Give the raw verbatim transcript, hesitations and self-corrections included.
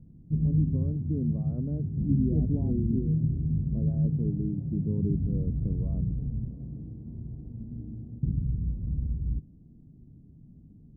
when he burns the environment, he actually, like, I actually lose the ability to, to run.